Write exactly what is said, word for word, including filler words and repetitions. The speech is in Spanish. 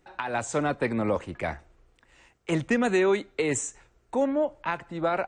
A la zona tecnológica. El tema de hoy es cómo activar